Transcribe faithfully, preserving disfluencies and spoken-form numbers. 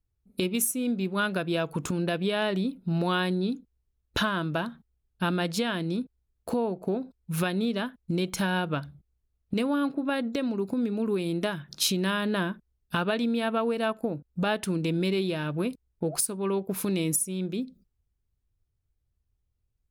Ebisimbibwa nga bya kutunda byali mmwanyi, pamba, amajaani, kooko, vanira ne taaba. Newankubadde mu lukumi mu lwenda kinaana abalimi abawerako baatunda emmere yaabwe okusobola okufuna ensimbi,